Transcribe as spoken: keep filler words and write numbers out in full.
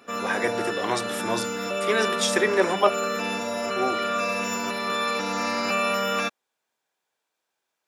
وحاجات بتبقى نصب في نصب. في ناس بتشتري من اللي هم